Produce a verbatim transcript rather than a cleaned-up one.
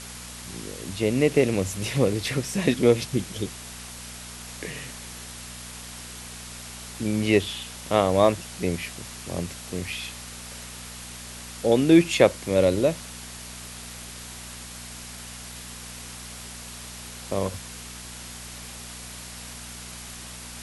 Cennet elması diyeyim adı, çok saçma bir şekilde. İncir. Ha, mantıklıymış bu. Mantıklıymış. Onda üç yaptım herhalde. Tamam.